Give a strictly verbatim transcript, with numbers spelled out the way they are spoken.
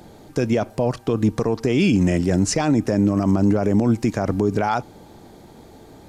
di apporto di proteine. Gli anziani tendono a mangiare molti carboidrati